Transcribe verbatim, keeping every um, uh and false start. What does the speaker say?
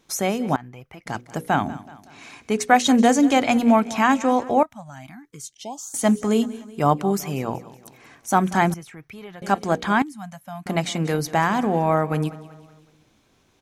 say when they pick up the phone. The expression doesn't get any more casual or politer. It's just simply 여보세요. Sometimes it's repeated a couple of times when the phone connection goes bad or when you